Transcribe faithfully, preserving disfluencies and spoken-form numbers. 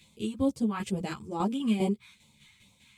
able to watch without logging in,